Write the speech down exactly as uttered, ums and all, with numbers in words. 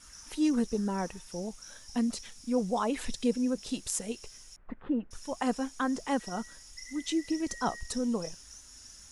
Few had been married before, and your wife had given you a keepsake to keep for ever and ever. Would you give it up to a lawyer?